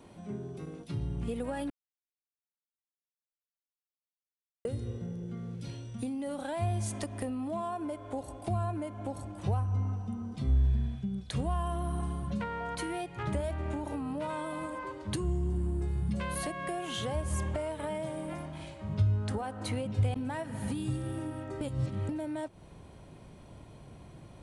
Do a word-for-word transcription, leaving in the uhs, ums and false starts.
Éloigne. Il ne reste que moi, mais pourquoi, mais pourquoi? Toi, tu étais pour moi tout ce que j'espérais. Toi, tu étais ma vie, mais ma